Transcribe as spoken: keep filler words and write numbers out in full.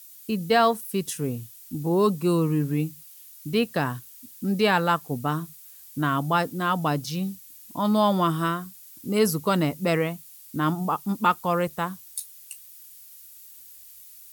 Eid al-Fitr bụ oge oriri dịka ndị Alakụba na-agbaji ọnụ ọnwa ha na-ezukọ n'ekpere na mkpakọrịta.